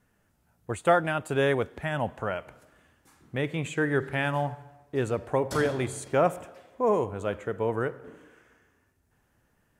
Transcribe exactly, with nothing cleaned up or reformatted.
We're starting out today with panel prep. Making sure your panel is appropriately scuffed. Whoa, as I trip over it.